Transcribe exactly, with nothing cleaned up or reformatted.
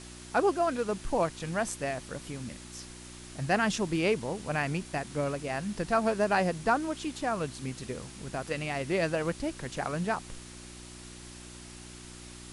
I will go into the porch and rest there for a few minutes, and then I shall be able, when I meet that girl again, to tell her that I had done what she challenged me to do, without any idea that I would take her challenge up.